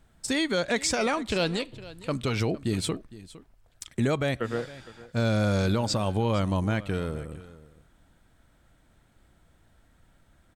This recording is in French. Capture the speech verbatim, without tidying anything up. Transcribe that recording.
Steve, excellente chronique, comme toujours, bien sûr. Et là, ben, euh, là, on s'en va à un moment que...